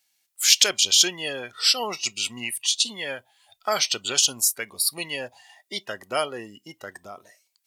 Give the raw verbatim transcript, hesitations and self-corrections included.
W Szczebrzeszynie chrząszcz brzmi w trzcinie, a Szczebrzeszyn z tego słynie i tak dalej, i tak dalej.